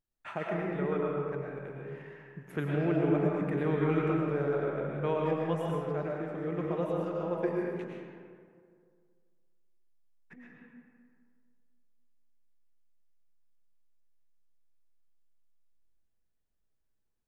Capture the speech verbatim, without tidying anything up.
حكني اللي هو لما كان في المول وواحد بيكلمه بيقول له طب آه، اللي هو جاي من مصر ومش عارف ايه، فبيقول له خلاص عشان هو تقفل.